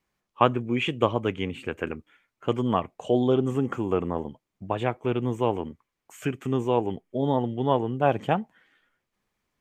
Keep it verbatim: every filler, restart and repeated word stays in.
Hadi bu işi daha da genişletelim. Kadınlar kollarınızın kıllarını alın, bacaklarınızı alın, sırtınızı alın, onu alın, bunu alın derken